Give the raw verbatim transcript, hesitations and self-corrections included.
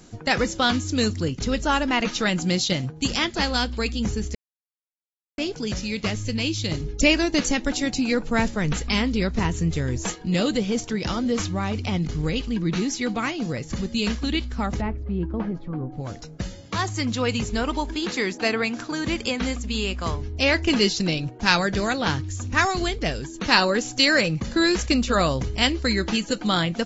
that responds smoothly to its automatic transmission. The anti-lock braking system safely to your destination. Tailor the temperature to your preference and your passengers. Know the history on this ride and greatly reduce your buying risk with the included Carfax Vehicle History Report. Plus, enjoy these notable features that are included in this vehicle: air conditioning, power door locks, power windows, power steering, cruise control, and for your peace of mind, the